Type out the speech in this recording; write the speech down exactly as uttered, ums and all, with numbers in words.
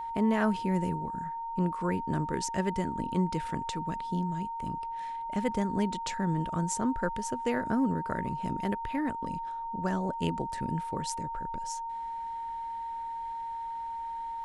And now here they were, in great numbers, evidently indifferent to what he might think, evidently determined on some purpose of their own regarding him, and apparently well able to enforce their purpose.